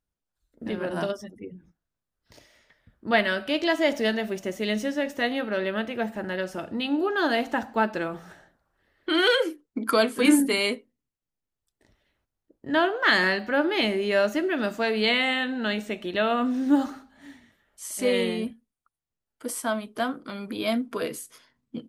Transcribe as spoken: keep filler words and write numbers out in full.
Es Tipo, en verdad. todo sentido. Bueno, ¿qué clase de estudiante fuiste? Silencioso, extraño, problemático, escandaloso. Ninguno de estas cuatro. Mm, ¿Cuál fuiste? Normal, promedio. Siempre me fue bien, no hice quilombo. Eh, Sí, pues a mí también, pues.